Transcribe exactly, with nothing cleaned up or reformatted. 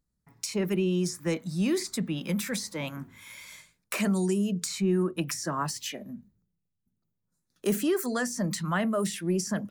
activities that used to be interesting can lead to exhaustion. If you've listened to my most recent